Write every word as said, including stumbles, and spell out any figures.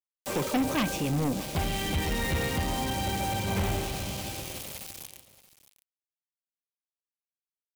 普通话节目。